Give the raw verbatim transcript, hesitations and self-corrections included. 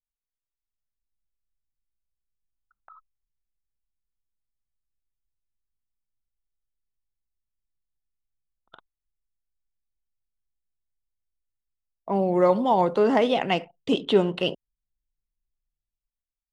Ồ đúng rồi, tôi thấy dạo này thị trường cạnh